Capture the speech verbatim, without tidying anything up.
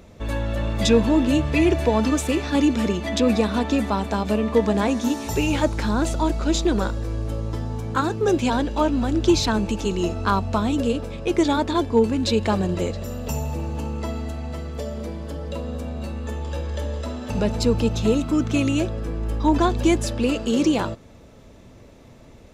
जो होगी पेड़ पौधों से हरी भरी, जो यहाँ के वातावरण को बनाएगी बेहद खास और खुशनुमा। आत्म ध्यान और मन की शांति के लिए आप पाएंगे एक राधा गोविंद जी का मंदिर। बच्चों के खेल कूद के लिए होगा किड्स प्ले एरिया।